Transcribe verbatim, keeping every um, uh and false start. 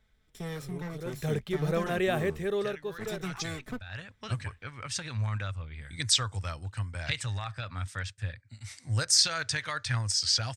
धडकी भरवणारी आहेत हे roller coaster. Okay, I'm still getting warmed up over here. You can circle that. We'll come back. I hate to lock up my first pick. Let's uh, take our talents to South